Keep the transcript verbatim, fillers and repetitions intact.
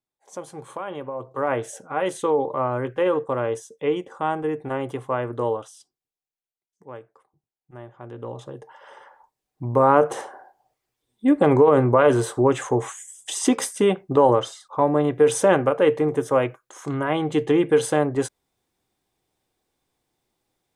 Something funny about price. I saw uh, retail price eight hundred ninety-five dollars, like nine hundred dollars, right? But you can go and buy this watch for sixty dollars. How many percent? But I think it's like ninety-three percent discount.